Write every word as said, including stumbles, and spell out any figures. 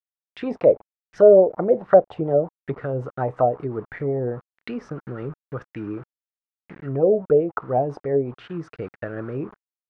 cheesecake. So I made the Frappuccino because I thought it would pair decently with the no-bake raspberry cheesecake that I made.